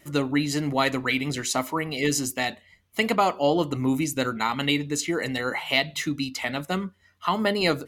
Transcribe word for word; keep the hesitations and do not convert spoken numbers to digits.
The reason why the ratings are suffering is, is that think about all of the movies that are nominated this year, and there had to be ten of them. How many of